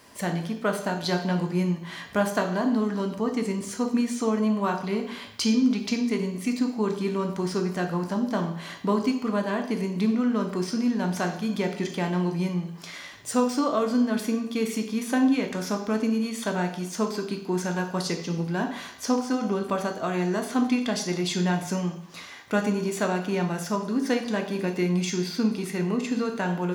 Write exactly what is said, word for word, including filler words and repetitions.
Zaniki प्रस्ताव jakna gubin प्रस्तावला नोर लोनपो तेजिन सोकमी सोर्निम वाकले team डिक्टिम तेजिन सिथु कोरकी लोनपो Sobita Gautam तम भौतिक पूर्वाधार तेजिन डिमलुल लोनपो सुनील लम्सालकी ग्याप्युर क्याना गुबिन छोक्सो अर्जुन नरसिंह केसी की संघीय टोसक प्रतिनिधि सभा की छोक्सो की कोसला कोशेक चुंगुबला छोक्सो डोल प्रसाद अरेलला सम्टी टासले सुनाक्सुङ प्रतिनिधि सभा की यामा सक्दु चैतलाकी गते निशु सुमकी सेरमु छुदो ताङबोलो